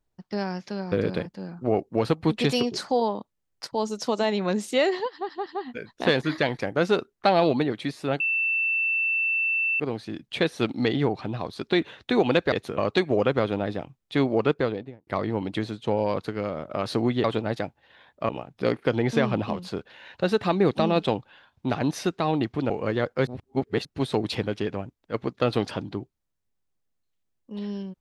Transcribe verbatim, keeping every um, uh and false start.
对啊，对啊，对啊，对对对，对啊，我我是不接受，毕竟错错是错在你们先。虽然是这样讲，但是当然我们有去试那个东西，确实没有很好吃。对，对我们的标准，呃，对我的标准来讲，就我的标准一定很高，因为我们就是做这个呃食物业标准来讲，呃嘛，这肯定是要很好嗯嗯吃，但是它没有到那嗯种难吃到你不能而要而不不不收钱的阶段，而不那种程度。嗯。